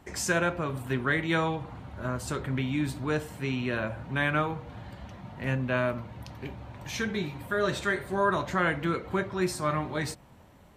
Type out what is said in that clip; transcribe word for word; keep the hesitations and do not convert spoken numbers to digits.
setup of the radio uh, so it can be used with the uh, Nano, and um, it should be fairly straightforward. I'll try to do it quickly so I don't waste